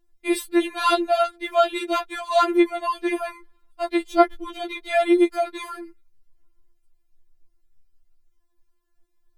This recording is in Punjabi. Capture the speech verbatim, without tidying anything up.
ਇਸ ਦਿਨ ਨਾਲ ਨਾਲ ਦੀਵਾਲੀ ਦਾ ਤਿਉਹਾਰ ਵੀ ਮਨਾਉਂਦੇ ਹਨ ਅਤੇ ਛਠ ਪੂਜਾ ਦੀ ਤਿਆਰੀ ਵੀ ਕਰਦੇ ਹਨ।